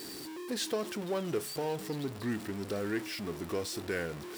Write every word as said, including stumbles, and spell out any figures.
They start to wander far from the group in the direction of the Gosserdam,